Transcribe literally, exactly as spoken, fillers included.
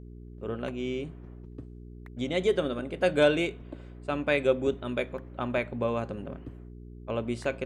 Turun lagi. Gini aja teman-teman, kita gali sampai gabut, sampai sampai ke bawah teman-teman. Kalau bisa kita